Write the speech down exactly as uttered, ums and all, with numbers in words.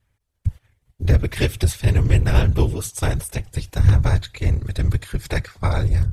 Der Begriff des phänomenalen Bewusstseins deckt sich daher weitgehend mit dem Begriff der Qualia.